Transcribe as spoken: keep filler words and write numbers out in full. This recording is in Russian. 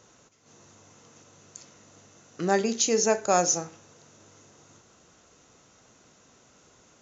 наличие заказа